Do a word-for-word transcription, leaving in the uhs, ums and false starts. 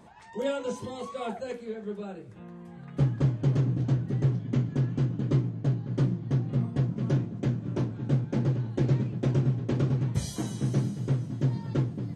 We are the Small Stars. Thank you, everybody.